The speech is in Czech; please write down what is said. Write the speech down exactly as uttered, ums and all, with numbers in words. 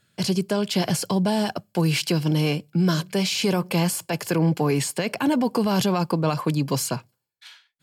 Ředitel ČSOB pojišťovny, máte široké spektrum pojistek, anebo kovářová kobyla chodí bosa?